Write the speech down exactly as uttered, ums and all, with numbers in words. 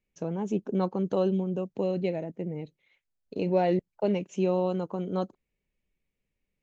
personas y no con todo el mundo puedo llegar a tener igual conexión o con no